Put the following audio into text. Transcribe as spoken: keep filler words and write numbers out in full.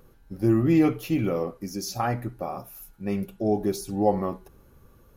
The real killer is a psychopath named August Rommel.